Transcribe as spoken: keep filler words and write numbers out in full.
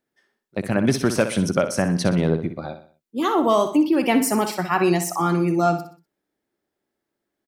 like kind of misperceptions about San Antonio that people have. Yeah, well, thank you again so much for having us on. We love